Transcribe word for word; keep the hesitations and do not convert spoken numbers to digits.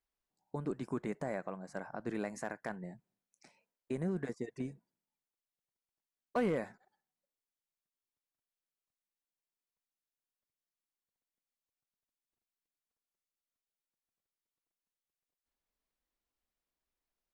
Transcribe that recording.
untuk dikudeta ya kalau nggak salah atau dilengsarkan ya. Ini udah jadi oh iya,